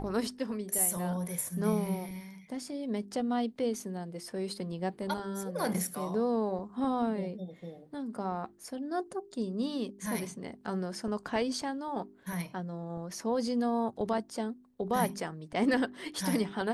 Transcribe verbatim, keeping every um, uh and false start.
この人みたいなそうですの。ね。私めっちゃマイペースなんでそういう人苦手あ、そうなんでなんですけすか？ど、はい。ほうほうほなんか、その時に、う。はい。そうですね、あの、その会社の、はい。あの、掃除のおばちゃん、おばはい。あちゃんみたいな人にはい。話